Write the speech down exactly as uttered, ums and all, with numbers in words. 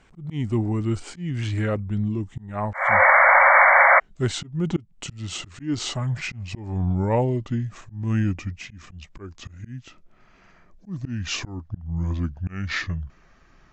but neither were the thieves he had been looking after. They submitted to the severe sanctions of a morality familiar to Chief Inspector Heat, with a certain resignation.